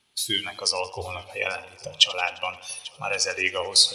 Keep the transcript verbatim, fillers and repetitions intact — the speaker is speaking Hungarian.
szülnek az alkoholnak a jelenléte a családban. Már ez elég ahhoz,